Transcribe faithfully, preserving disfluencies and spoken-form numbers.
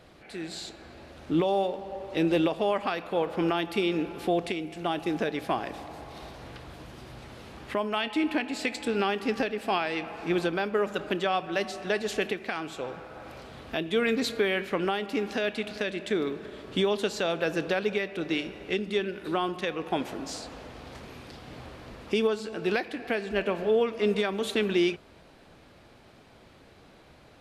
Is law in the Lahore High Court from nineteen fourteen to nineteen thirty-five. From nineteen twenty-six to nineteen thirty-five, he was a member of the Punjab Leg Legislative Council, and during this period from nineteen thirty to thirty-two, he also served as a delegate to the Indian Round Table Conference. He was the elected president of All India Muslim League